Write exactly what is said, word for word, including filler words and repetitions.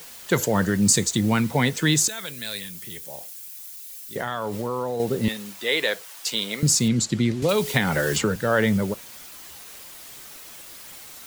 to four hundred sixty-one point three seven million people. The Our World in Data team seems to be low counters regarding the